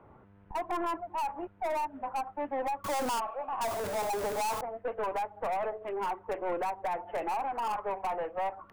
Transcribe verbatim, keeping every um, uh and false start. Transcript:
طبعا می‌شوند به حق دولت مردم عزیزانندگان که دولت شعار سیم هست که دولت در کنار مردم و لذا